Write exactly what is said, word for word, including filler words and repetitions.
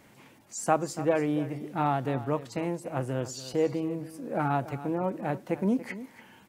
subsidiary uh, the blockchains as a shading uh, techno uh, technique